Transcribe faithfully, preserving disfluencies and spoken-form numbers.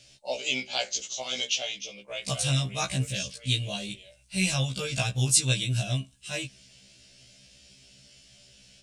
特唱 Wackenfeld 認為氣候對大堡礁嘅影響係